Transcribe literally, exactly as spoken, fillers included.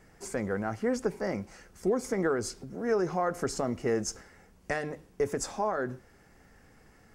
Finger. Now here's the thing, fourth finger is really hard for some kids, and if it's hard,